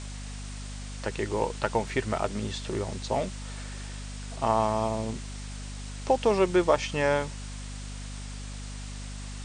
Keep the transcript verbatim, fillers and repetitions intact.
takiego, taką firmę administrującą, a po to, żeby właśnie